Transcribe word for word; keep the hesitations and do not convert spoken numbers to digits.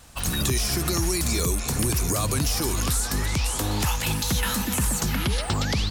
to Sugar Radio with Robin Schulz. Robin Schulz.